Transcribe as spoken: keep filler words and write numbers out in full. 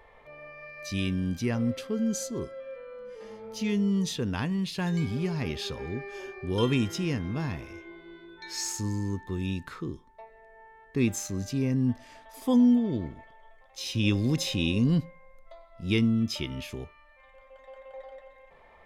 锦江春色，君是南山一爱守，我为剑外思归客。对此间风物岂无情？殷勤说。